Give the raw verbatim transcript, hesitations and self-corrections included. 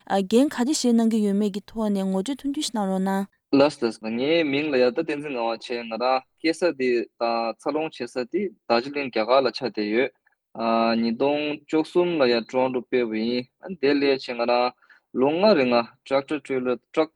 again khadishi nang gi yume gi thone ngoje tundish narona last das nge ming la ya ta tenzin ngawa che ngara kesa di ta chalong chesa di Darjeeling kya ga la cha de ye a ni dong choksum la ya tron ru pe wi an de le chengara longa renga tractor trailer truck